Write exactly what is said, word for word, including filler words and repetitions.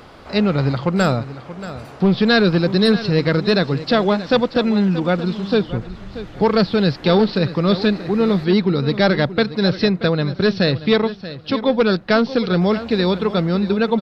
En horas de la jornada, funcionarios de la Tenencia de Carretera Colchagua se apostaron en el lugar del suceso. Por razones que aún se desconocen, uno de los vehículos de carga perteneciente a una empresa de fierros chocó por alcance el remolque de otro camión de una compañía.